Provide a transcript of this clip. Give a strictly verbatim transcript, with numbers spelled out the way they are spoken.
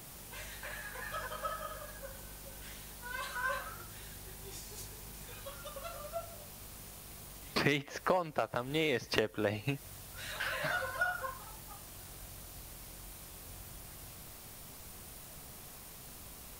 Idź z kąta, tam nie jest cieplej.